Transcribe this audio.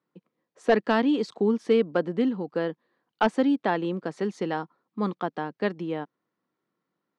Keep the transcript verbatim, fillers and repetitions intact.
سرکاری اسکول سے بددل ہو کر عصری تعلیم کا سلسلہ منقطع کر دیا۔